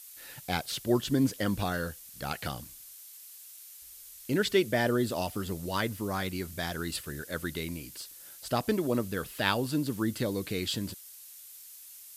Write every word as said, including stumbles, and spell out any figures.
at sportsmans empire dot com. Interstate Batteries offers a wide variety of batteries for your everyday needs. Stop into one of their thousands of retail locations